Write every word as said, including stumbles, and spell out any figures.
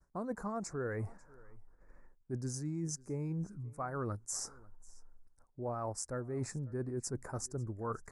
On the contrary, the disease gained virulence, while starvation did its accustomed work.